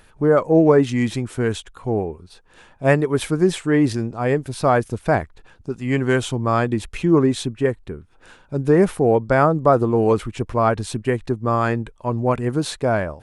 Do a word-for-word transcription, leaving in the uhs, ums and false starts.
we are always using first cause, and it was for this reason I emphasized the fact that the universal mind is purely subjective, and therefore bound by the laws which apply to subjective mind on whatever scale.